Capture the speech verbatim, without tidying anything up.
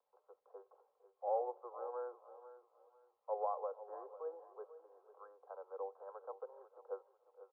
just take all of the rumors a lot less seriously with these three kind of middle camera companies, because